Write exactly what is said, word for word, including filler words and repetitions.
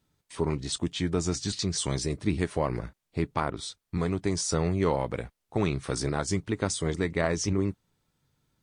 Foram discutidas as distinções entre reforma, reparos, manutenção e obra, com ênfase nas implicações legais e no